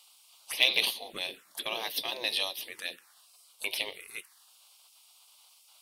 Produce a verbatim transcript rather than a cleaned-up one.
خیلی خوبه، تو رو حتما نجات میده. اینکه